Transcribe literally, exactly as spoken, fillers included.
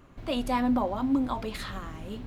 แต่อีแจมันบอกว่ามึงเอาไปขาย